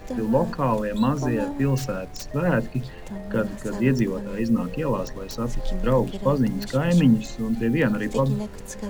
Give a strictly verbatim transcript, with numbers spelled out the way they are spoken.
lokālie mazie pilsētas svētki, kad, kad iedzīvotāji iznāk ielās, lai satiktu draugus, paziņas, kaimiņus, un pie viena arī